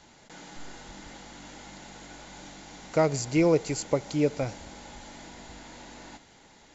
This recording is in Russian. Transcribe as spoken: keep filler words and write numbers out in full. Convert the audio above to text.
как сделать из пакета